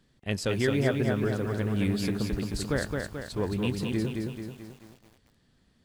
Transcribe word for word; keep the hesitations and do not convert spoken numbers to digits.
And so and here so we have the numbers that we're going to use to complete the square. So what we need to do